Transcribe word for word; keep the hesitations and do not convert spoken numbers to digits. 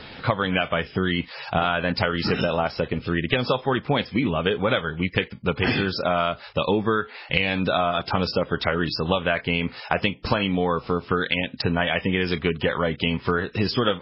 covering that by three. Uh, then Tyrese hit that last second three to get himself forty points. We love it. Whatever. We picked the Pacers, uh, the over, and uh, a ton of stuff for Tyrese. So love that game. I think plenty more for, for Ant tonight. I think it is a good get-right game for his sort of